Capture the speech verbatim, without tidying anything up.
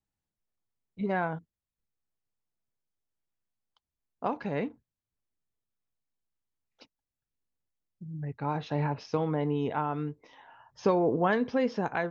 Yeah. Okay. Oh my gosh, I have so many. Um, so one place that I